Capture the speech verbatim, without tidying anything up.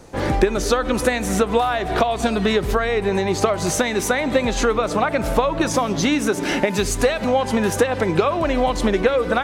Then the circumstances of life cause him to be afraid, and then he starts to sing. The same thing is true of us. When I can focus on Jesus and just step when he wants me to step and go when he wants me to go, then I